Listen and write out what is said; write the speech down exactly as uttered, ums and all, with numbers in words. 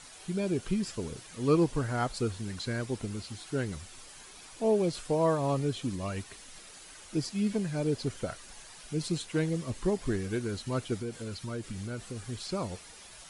He met her peacefully, a little perhaps as an example to Missus Stringham. "Oh, as far on as you like." This even had its effect. Missus Stringham appropriated as much of it as might be meant for herself,